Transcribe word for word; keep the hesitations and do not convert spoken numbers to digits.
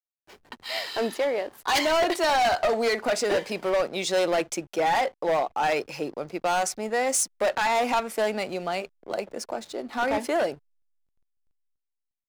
I'm serious. I know it's a, a weird question that people don't usually like to get. Well, I hate when people ask me this, but I have a feeling that you might like this question. How okay. are you feeling?